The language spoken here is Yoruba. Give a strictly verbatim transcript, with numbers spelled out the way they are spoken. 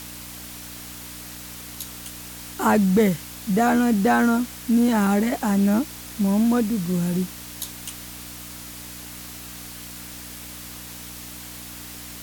Àgbẹ̀ darandaran ni Ààrẹ àná Muhammadu Buhari.